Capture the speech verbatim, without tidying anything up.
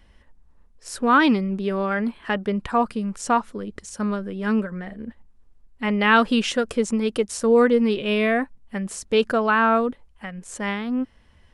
Swineynbjorn had been talking softly to some of the younger men, and now he shook his naked sword in the air and spake aloud and sang.